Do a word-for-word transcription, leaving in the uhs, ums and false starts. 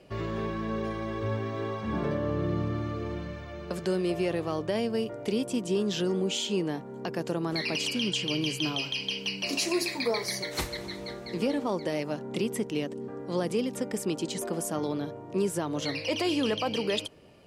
В доме Веры Валдаевой третий день жил мужчина, о котором она почти ничего не знала. Ты чего испугался? Вера Валдаева, тридцать лет, владелица косметического салона, не замужем. Это Юля, подруга.